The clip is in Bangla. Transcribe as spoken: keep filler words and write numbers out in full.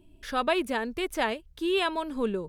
সবাই জানতে চায়, কী এমন হল?